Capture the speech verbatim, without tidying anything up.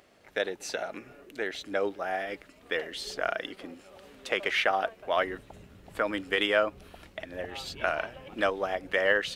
That it's um, there's no lag. There's uh, you can take a shot while you're filming video, and there's uh, no lag there.